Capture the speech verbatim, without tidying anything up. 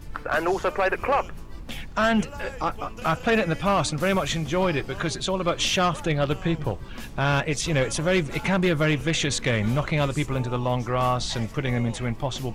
and also played at club. And uh, I, I've played it in the past and very much enjoyed it because it's all about shafting other people. Uh, it's you know it's a very it can be a very vicious game, knocking other people into the long grass and putting them into impossible